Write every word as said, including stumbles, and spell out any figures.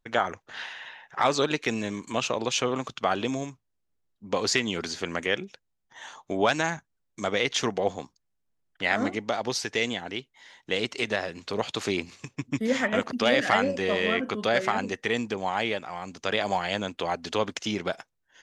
ارجع له. عاوز اقول لك ان ما شاء الله الشباب اللي أنا كنت بعلمهم بقوا سينيورز في المجال، وانا ما بقتش ربعهم. يعني لما اه، جيت بقى ابص تاني عليه، لقيت ايه ده، انتوا رحتوا فين؟ في انا حاجات كنت كتير واقف ايوه عند اتطورت كنت واقف عند واتغيرت. ترند معين او عند طريقة معينة، انتوا عديتوها بكتير بقى.